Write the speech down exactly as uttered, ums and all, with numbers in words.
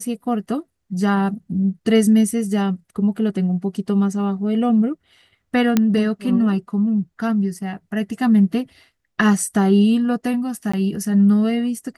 así corto, ya mm, tres meses ya como que lo tengo un poquito más abajo del hombro, pero veo que no Ujú. hay como un cambio, o sea, prácticamente hasta ahí lo tengo, hasta ahí, o sea, no he visto